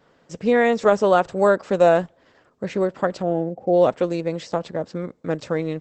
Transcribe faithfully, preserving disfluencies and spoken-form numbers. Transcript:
his appearance. Russell left work for the, where she worked part-time cool. After leaving, she stopped to grab some Mediterranean